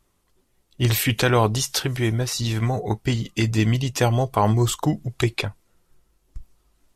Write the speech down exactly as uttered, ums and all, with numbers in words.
Il fut alors distribué massivement aux pays aidés militairement par Moscou ou Pékin.